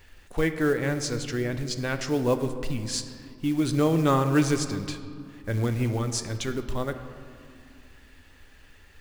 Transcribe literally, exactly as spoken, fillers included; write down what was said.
Quaker ancestry and his natural love of peace, he was no non-resistant, and when he once entered upon a